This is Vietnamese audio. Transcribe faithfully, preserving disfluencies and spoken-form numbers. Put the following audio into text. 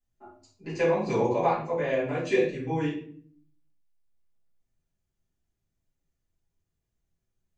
Đi chơi bóng rổ có bạn có bè nói chuyện thì vui.